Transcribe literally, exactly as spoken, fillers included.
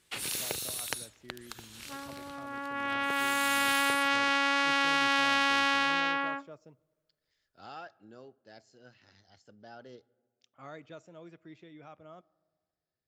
after that series and a couple comments from the last Justin? Uh, nope. That's uh, that's about it. All right, Justin. Always appreciate you hopping up.